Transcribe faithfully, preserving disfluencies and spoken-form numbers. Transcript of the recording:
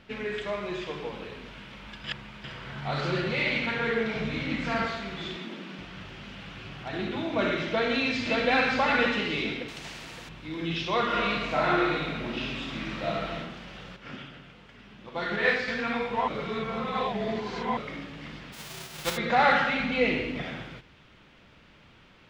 Stronnej swobody. А злодеи, которые не увидели царскую силу, они думали, что они исследят памяти и уничтожили самые имущественные здания. Но божественному промыслу, чтобы каждый день